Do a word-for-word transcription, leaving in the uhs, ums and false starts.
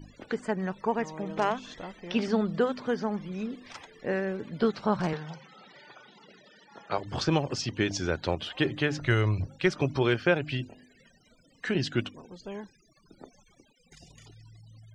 que ça ne leur correspond pas, qu'ils ont d'autres envies, euh, d'autres rêves. Alors pour s'émanciper de ces attentes, qu'est-ce que qu'est-ce qu'on pourrait faire et puis que risque-t-on ?